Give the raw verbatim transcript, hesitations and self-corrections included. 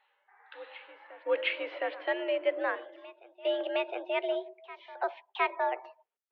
which he certainly did not, being met entirely of cardboard.